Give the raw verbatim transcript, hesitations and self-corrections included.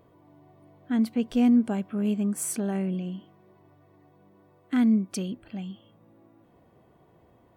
And begin by breathing slowly and deeply.